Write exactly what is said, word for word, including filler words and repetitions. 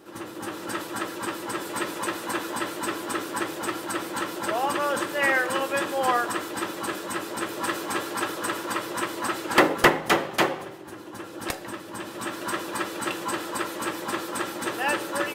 Almost there, a little bit more.